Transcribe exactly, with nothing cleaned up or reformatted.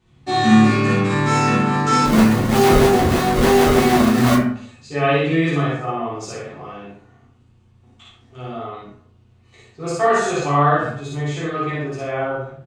So yeah, I do use my thumb on the second line. Um, so this part's just hard. Just make sure you're looking at the tab.